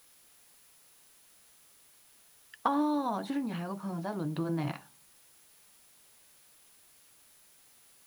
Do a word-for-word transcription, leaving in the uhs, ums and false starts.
哦，就是你还有个朋友在伦敦呢。